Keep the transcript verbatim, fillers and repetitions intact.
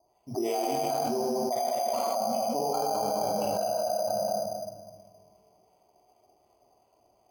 De ahí nació Mito a la humanidad.